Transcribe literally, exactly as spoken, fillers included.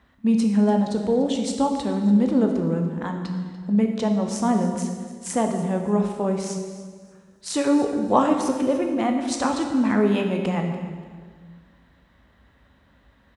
Meeting Helene at a ball, she stopped her in the middle of the room and, amid general silence, said in her gruff voice, "So wives of living men have started marrying again."